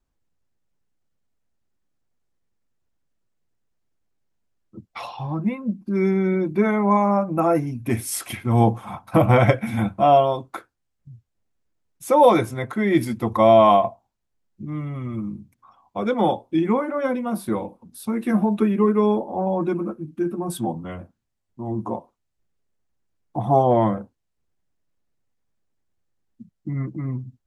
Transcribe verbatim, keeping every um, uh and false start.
多人数ではないですけど、はい。あの、くそうですね、クイズとか、うん。あ、でも、いろいろやりますよ。最近本当いろいろ、あ、出て出てますもんね。なんか、はい。うんうん。